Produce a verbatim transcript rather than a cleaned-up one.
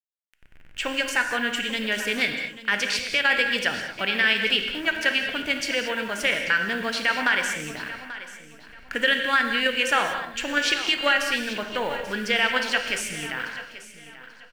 총격 사건을 줄이는 열쇠는 아직 십 대가 되기 전 어린아이들이 폭력적인 콘텐츠를 보는 것을 막는 것이라고 말했습니다. 그들은 또한 뉴욕에서 총을 쉽게 구할 수 있는 것도 문제라고 지적했습니다.